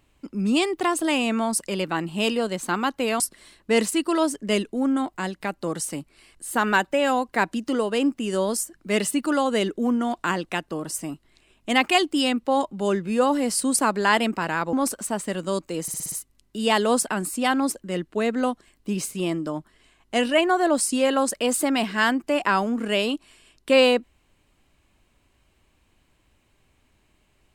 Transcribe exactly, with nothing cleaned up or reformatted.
mientras leemos el Evangelio de San Mateo, versículos del uno al catorce. San Mateo, capítulo veintidós, versículo del uno al catorce. En aquel tiempo volvió Jesús a hablar en parábolas a los sacerdotes y a los ancianos del pueblo, diciendo: El reino de los cielos es semejante a un rey que